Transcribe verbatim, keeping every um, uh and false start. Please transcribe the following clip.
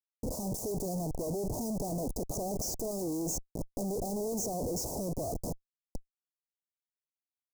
country during a global pandemic to collect stories, and the end result is her book.